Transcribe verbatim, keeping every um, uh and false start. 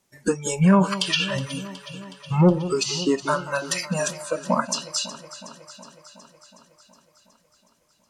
Gdyby nie miał w kieszeni, mógłbyś je pan natychmiast zapłacić.